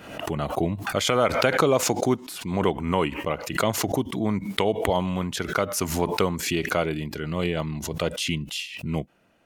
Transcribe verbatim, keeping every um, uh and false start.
până acum. Așadar, Tackle a făcut, mă rog, noi, practic, am făcut un top, am încercat să votăm fiecare dintre noi, am votat cinci, nu